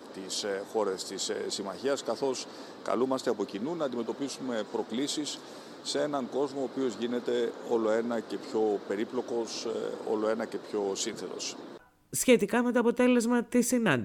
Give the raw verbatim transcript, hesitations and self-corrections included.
τις χώρες της Συμμαχίας, καθώς καλούμαστε από κοινού να αντιμετωπίσουμε προκλήσεις σε έναν κόσμο ο οποίος γίνεται όλο ένα και πιο περίπλοκος, όλο ένα και πιο σύνθετος. Σχετικά με το αποτέλεσμα της συνάντησης,